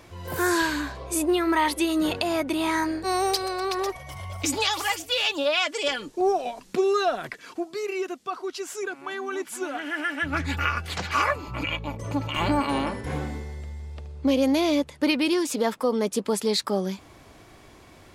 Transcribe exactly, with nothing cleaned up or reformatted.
С днем рождения, Эдриан! С днем рождения, Эдриан! О, Плак! Убери этот пахучий сыр от моего лица! Маринет, прибери у себя в комнате после школы.